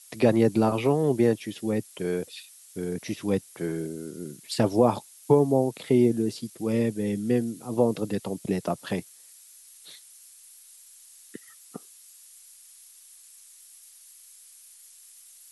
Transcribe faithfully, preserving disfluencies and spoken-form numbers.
gagner de l'argent ou bien tu souhaites, euh, euh, tu souhaites euh, savoir comment créer le site web et même à vendre des templates après.